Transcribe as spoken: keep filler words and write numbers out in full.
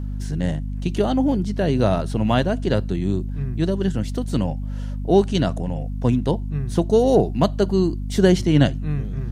ですね。結局あの本自体がその前田明という ユーダブリューエフ の一つの大きなこのポイント、うん、そこを全く取材していない、うんうん